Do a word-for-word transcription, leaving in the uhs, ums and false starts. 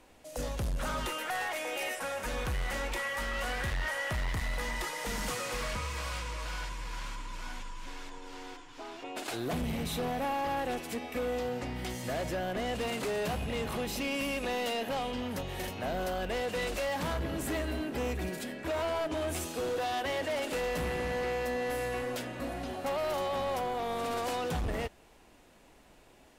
लम्हे शरारत के न जाने देंगे अपनी खुशी में गम, न आने देंगे हम जिंदगी को मुस्कुराने देंगे। हो लम्हे